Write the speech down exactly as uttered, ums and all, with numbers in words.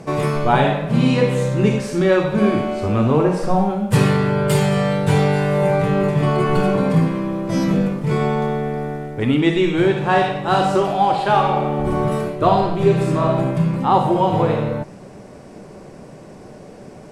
weil die jetzt nix mehr will, sondern alles kann. Wenn ich mir die Welt heute auch so anschaue, dann wird's mir auf einmal